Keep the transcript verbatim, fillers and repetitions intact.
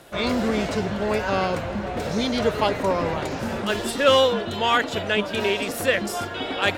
Angry to the point of we need to fight for our rights. Until March of nineteen eighty-six, I